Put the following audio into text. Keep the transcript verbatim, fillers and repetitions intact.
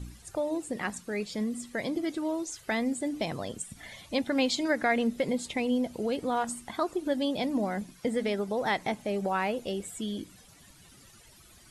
goals and aspirations for individuals, friends, and families. Information regarding fitness training, weight loss, healthy living, and more is available at F A Y A C